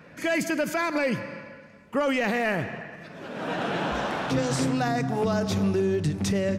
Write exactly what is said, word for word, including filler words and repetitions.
Guys to the family, grow your hair. Just like watching the detective.